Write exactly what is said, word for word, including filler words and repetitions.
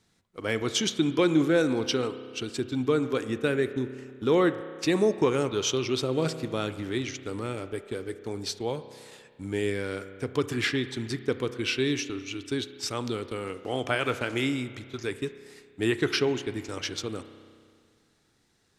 Ben, vois-tu, c'est une bonne nouvelle, mon chum. C'est une bonne nouvelle. Il était avec nous. Lord, tiens-moi au courant de ça. Je veux savoir ce qui va arriver, justement, avec, avec ton histoire. Mais euh, tu n'as pas triché. Tu me dis que tu n'as pas triché. Je, je, tu sais, tu sembles être un bon père de famille, puis toute la kit. Mais il y a quelque chose qui a déclenché ça dans